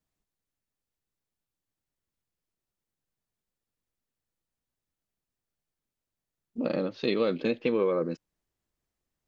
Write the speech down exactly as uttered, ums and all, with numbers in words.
Bueno, sí, igual, tenés tiempo para pensar.